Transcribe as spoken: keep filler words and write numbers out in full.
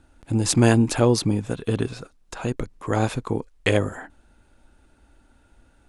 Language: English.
And this man tells me that it is a typographical error.